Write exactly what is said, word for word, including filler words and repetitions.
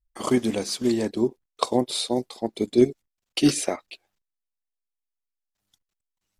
Rue de la Soleillado, trente, cent trente-deux Quayssac